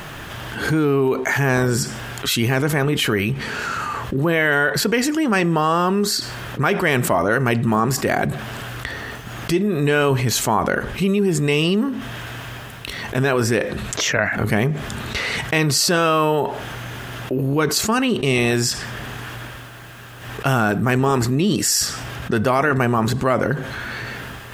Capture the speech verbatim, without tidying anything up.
who has, she has a family tree where, so basically my mom's, my grandfather, my mom's dad, didn't know his father. He knew his name, and that was it. Sure. Okay. And so what's funny is uh, my mom's niece, the daughter of my mom's brother,